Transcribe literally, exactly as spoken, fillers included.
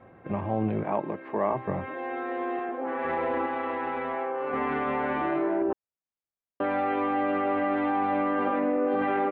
and a whole new outlook for opera.